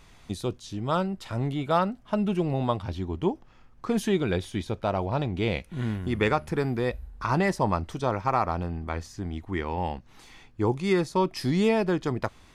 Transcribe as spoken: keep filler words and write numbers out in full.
있었지만 장기간 한두 종목만 가지고도 큰 수익을 낼 수 있었다라고 하는 게 이 음. 메가트렌드 안에서만 투자를 하라라는 말씀이고요. 여기에서 주의해야 될 점이 딱